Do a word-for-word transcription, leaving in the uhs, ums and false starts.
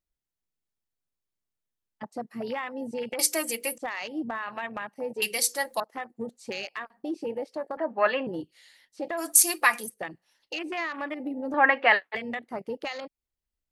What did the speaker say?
আচ্ছা ভাইয়া, আমি যে দেশটায় যেতে চাই বা আমার মাথায় যে দেশটার কথা ঘুরছে, আপনি সেই দেশটার কথা বলেননি। সেটা হচ্ছে পাকিস্তান। এই যে আমাদের বিভিন্ন ধরনের ক্যালেন্ডার থাকে,